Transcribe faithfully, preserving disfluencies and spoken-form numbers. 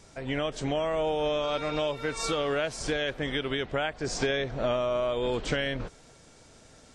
You know, tomorrow, uh, I don't know if it's a rest day. I think it'll be a practice day. Uh, we'll train.